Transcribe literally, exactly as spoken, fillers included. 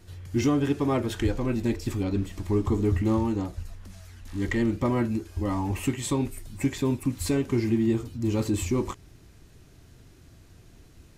Le jeu est pas mal parce qu'il y a pas mal d'inactifs. Regardez un petit peu pour le coffre de clan. Il y a, il y a quand même pas mal. De... Voilà, ceux qui sont ceux qui sont en dessous de cinq, je les vire déjà, c'est sûr.